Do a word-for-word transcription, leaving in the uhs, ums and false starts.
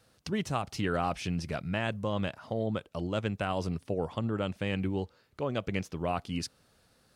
Three top-tier options. You got Mad Bum at home at eleven thousand four hundred on FanDuel, going up against the Rockies.